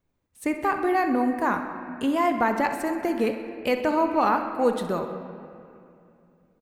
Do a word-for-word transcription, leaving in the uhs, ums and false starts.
ᱥᱮᱛᱟᱜ ᱵᱮᱲᱟ ᱱᱚᱝᱠᱟ ᱮᱭᱟᱭ ᱵᱟᱡᱟᱜ ᱥᱮᱱ ᱛᱮᱜᱮ ᱮᱛᱚᱦᱚᱵᱚᱜᱼᱟ ᱠᱳᱪ ᱫᱚ ᱾